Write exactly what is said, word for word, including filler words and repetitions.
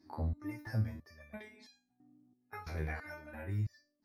completamente la nariz. Relaja la nariz